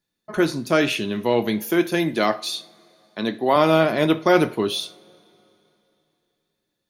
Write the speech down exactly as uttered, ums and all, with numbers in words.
Presentation involving thirteen ducks, an iguana and a platypus.